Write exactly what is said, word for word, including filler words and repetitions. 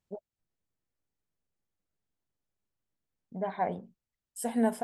ده حقيقي. بس احنا